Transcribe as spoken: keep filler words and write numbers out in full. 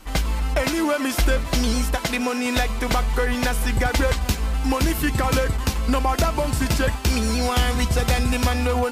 Anywhere me step, me stack the money like tobacco in a cigarette. Money fi collect, no matter bounce check. Me want richer than the man we